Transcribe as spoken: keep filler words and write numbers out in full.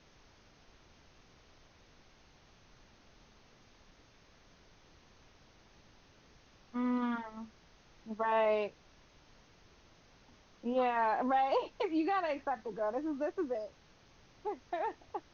Mm, right. Yeah, right. You gotta accept it, girl. This is this is it.